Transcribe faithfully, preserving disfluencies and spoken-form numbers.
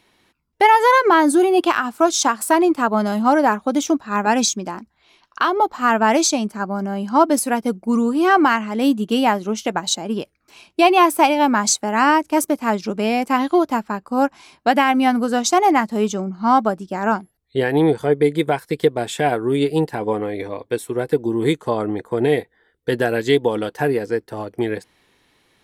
به نظرم منظور اینه که افراد شخصاً این توانایی‌ها رو در خودشون پرورش میدن. اما پرورش این توانایی‌ها به صورت گروهی هم مرحله دیگه‌ای از رشد بشریه. یعنی از طریق مشورت، کسب تجربه، تحقیق و تفکر و در میان گذاشتن نتایج اونها با دیگران. یعنی میخوای بگی وقتی که بشر روی این توانایی‌ها به صورت گروهی کار میکنه به درجه بالاتری از اتحاد میرسه؟